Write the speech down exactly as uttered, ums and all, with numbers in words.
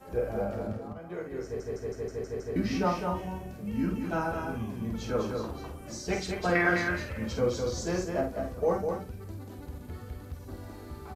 You shuffle, you got, you chose six players, you chose to sit at that fourth.